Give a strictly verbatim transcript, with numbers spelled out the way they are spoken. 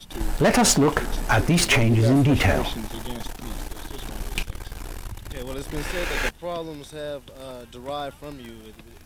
Let us look at these changes in detail. Okay, well, it's been said that the problems have uh, derived from you.